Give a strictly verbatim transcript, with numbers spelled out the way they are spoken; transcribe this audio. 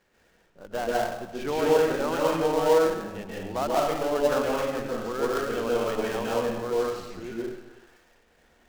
Uh, that, that the joy of knowing the Lord and, and loving the Lord, knowing Him from His Word, but knowing Him, knowing Him, of course, from truth.